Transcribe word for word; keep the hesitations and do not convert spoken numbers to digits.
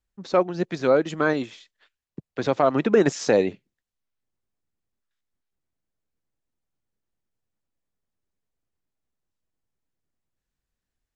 Só alguns episódios, mas o pessoal fala muito bem dessa série.